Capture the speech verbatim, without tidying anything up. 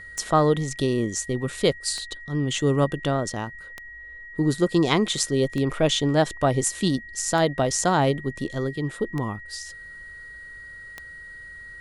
followed his gaze. They were fixed on Monsieur Robert Darzac, who was looking anxiously at the impression left by his feet side by side with the elegant footmarks.